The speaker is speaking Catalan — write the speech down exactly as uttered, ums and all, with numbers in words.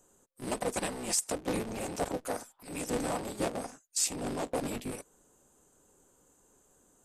No pretenem ni establir, ni enderrocar, ni donar ni llevar, sinó no venir-hi.